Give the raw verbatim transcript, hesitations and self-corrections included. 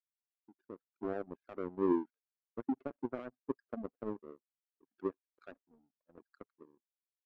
A swarm of shadow moved, but he kept his eyes fixed on the table, his grip tightening on his cutlery.